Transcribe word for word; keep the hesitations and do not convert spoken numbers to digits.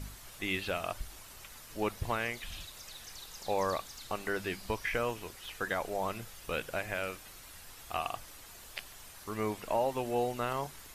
these uh, wood planks or under the bookshelves. Oops, forgot one, but I have uh, removed all the wool now.